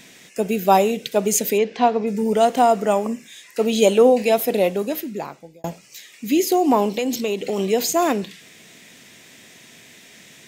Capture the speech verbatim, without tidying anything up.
कभी वाइट, कभी सफ़ेद था, कभी भूरा था, ब्राउन, कभी येलो हो गया, फिर रेड हो गया, फिर ब्लैक हो गया. We saw mountains made only of sand.